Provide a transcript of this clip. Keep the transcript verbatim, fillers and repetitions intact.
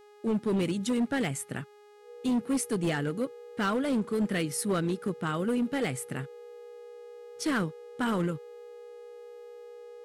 Un pomeriggio in palestra. In questo dialogo, Paola incontra il suo amico Paolo in palestra. Ciao, Paolo.